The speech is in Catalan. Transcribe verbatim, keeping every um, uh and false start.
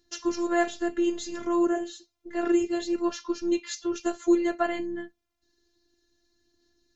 boscos oberts de pins i roures, garrigues i boscos mixtos de fulla perenne.